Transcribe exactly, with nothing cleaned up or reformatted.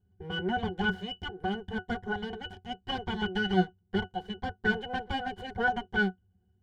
ਮੈਨੂੰ ਲੱਗਾ ਸੀ ਕਿ ਬੈਂਕ ਖਾਤਾ ਖੋਲ੍ਹਣ ਵਿੱਚ ਇੱਕ ਘੰਟਾ ਲੱਗੇਗਾ, ਪਰ ਤੁਸੀਂ ਤਾਂ ਪੰਜ ਮਿੰਟਾਂ ਵਿੱਚ ਹੀ ਖੋਲ੍ਹ ਦਿੱਤਾ।